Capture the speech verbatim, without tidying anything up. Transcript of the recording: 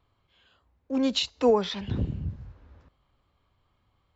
уничтожен